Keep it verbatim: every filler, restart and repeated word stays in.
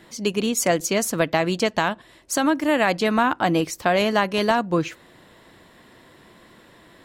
degree Celsius વટાવી જતા સમગ્ર રાજ્યમાં અનેક સ્થળે લાગેલા બુશ